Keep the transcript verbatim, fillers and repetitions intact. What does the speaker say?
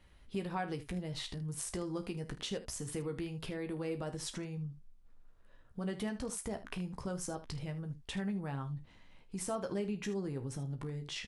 He had hardly finished and was still looking at the chips as they were being carried away by the stream, when a gentle step came close up to him, and turning round, he saw that Lady Julia was on the bridge.